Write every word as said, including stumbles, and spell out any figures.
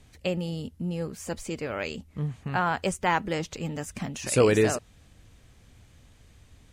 any new subsidiary mm-hmm. uh, established in this country. So it so is